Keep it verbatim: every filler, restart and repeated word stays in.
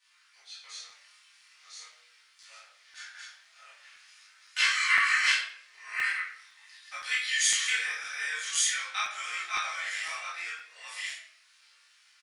벌써 벌써 après qu'il souffrait, souci, un peu, un peu, un peu,